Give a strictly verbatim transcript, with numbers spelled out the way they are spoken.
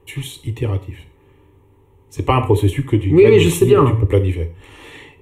processus itératif. C'est pas un processus que tu, oui, planifies, oui, je sais bien. tu peux planifier.